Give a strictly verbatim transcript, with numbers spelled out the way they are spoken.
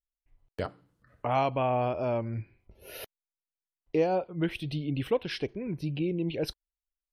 Ja. Aber ähm, er möchte die in die Flotte stecken. Sie gehen nämlich als